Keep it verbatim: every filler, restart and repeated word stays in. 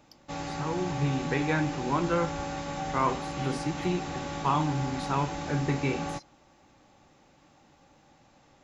So he began to wander throughout the city and found himself at the gates.